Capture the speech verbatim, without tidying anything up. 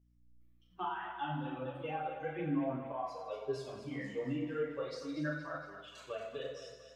Hi, I'm Lou, and if you have a dripping Moen faucet like this one here, you'll need to replace the inner cartridge like this.